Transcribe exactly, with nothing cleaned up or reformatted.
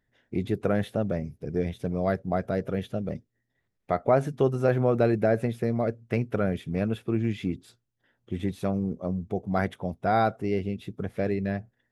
E de trans também, entendeu? A gente também vai Muay Thai trans também. Para quase todas as modalidades a gente tem, Muay- tem trans, menos para o jiu-jitsu. O jiu-jitsu é um, é um pouco mais de contato e a gente prefere, né?